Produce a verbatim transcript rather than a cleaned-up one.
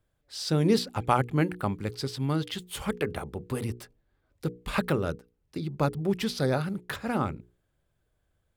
سٲنس apartment complexes منٛز چھ ژھۄٹہٕ ڈبہٕ بٔرتھ تہٕ پھكہٕ لد تہٕ یہ بدبو چھ سیاحن کھران۔